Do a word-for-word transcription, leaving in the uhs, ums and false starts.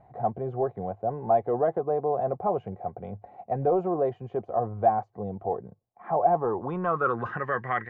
companies working with them, like a record label and a publishing company, and those relationships are vastly important. However, we know that a lot of our podcast